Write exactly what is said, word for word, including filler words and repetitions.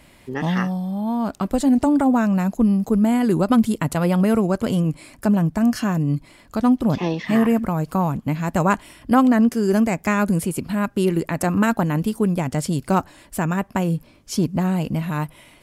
นะคะอ๋อเพราะฉะนั้นต้องระวังนะคุณคุณแม่หรือว่าบางทีอาจจะยังไม่รู้ว่าตัวเองกำลังตั้งครรภ์ก็ต้องตรวจ ใ, ให้เรียบร้อยก่อนนะคะแต่ว่านอกนั้นคือตั้งแต่เก้าถึงสี่สิบห้าปีหรืออาจจะมากกว่านั้นที่คุณอยากจะฉีดก็สามารถไปฉีดได้นะคะ